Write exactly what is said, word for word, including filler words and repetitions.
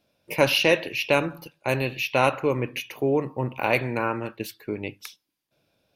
Cashett stammt eine Statue mit Thron und Eigenname des Königs.